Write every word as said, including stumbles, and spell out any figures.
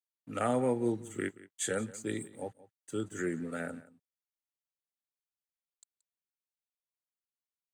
Now I will drift gently up to dreamland.